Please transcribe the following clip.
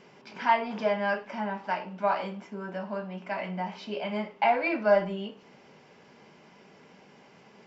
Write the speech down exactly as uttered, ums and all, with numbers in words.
Kylie Jenner kind of like brought into the whole makeup industry and then everybody